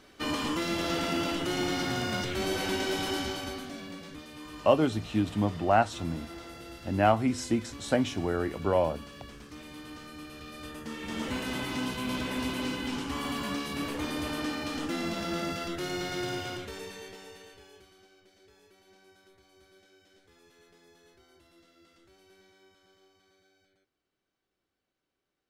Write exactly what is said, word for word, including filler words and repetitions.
Others accused him of blasphemy, and now he seeks sanctuary abroad.